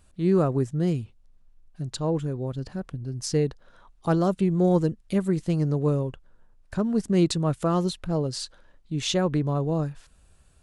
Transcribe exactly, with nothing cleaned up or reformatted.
You are with me," and told her what had happened, and said, "I love you more than everything in the world. Come with me to my father's palace. You shall be my wife."